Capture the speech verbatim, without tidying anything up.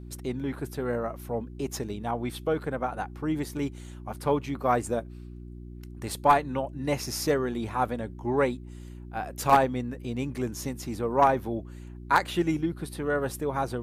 in Lucas Torreira from Italy. Now, we've spoken about that previously. I've told you guys that despite not necessarily having a great uh, time in, in England since his arrival, actually Lucas Torreira still has a